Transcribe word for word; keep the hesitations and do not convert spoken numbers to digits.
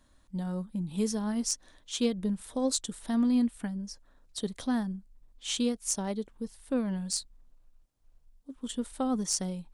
No, in his eyes, she had been false to family and friends, to the clan. She had sided with foreigners. What would her father say?